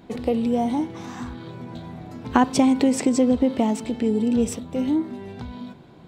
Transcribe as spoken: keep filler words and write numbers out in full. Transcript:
Add कर लिया है। आप चाहें तो इसकी जगह पे प्याज की प्यूरी ले सकते हैं।